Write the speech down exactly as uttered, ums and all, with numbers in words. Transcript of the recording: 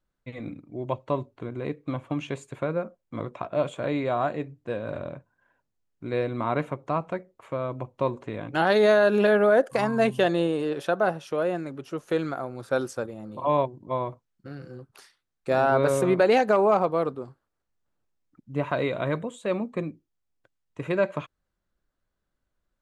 وبطلت، لقيت مفهومش استفادة، ما بتحققش أي عائد آه، للمعرفة بتاعتك، فبطلت يعني. ما هي الروايات كأنك اه يعني شبه شوية انك بتشوف فيلم او مسلسل يعني. اه اه. م-م. ك... بس بيبقى ودي ليها جوها برضو. حقيقة. هي بص، هي ممكن تفيدك في